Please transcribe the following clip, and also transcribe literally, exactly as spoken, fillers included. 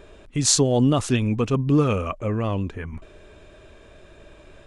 He saw nothing but a blur around him.